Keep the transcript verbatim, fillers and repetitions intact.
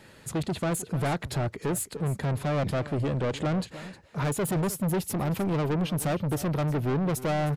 es richtig weiß, Werktag ist und kein Feiertag wie hier in Deutschland. Heißt das, Sie mussten sich zum Anfang Ihrer römischen Zeit ein bisschen dran gewöhnen, dass da